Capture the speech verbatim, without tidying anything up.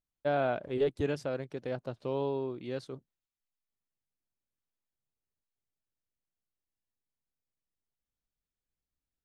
Ella, ella quiere saber en qué te gastas todo y eso.